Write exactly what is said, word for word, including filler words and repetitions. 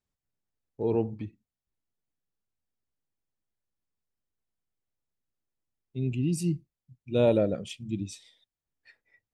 أوروبي. إنجليزي. لا لا لا، مش إنجليزي.